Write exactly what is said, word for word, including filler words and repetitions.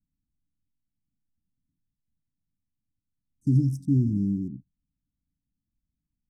Você já assistiu